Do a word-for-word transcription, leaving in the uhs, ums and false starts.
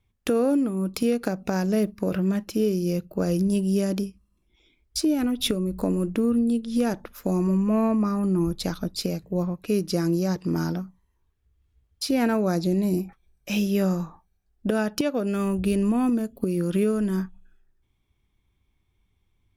Too-nu tye ka pale i poto ma tye iye kwai nyig yadi ci en ocomo i kom odur nyig yat fuomo mo ma onongo ocako cek woko ki i jang yat malo ci en owaco ni eyo do atyeko nongo gin mo me kweyo ryona.